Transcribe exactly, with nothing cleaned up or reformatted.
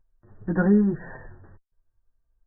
bedrief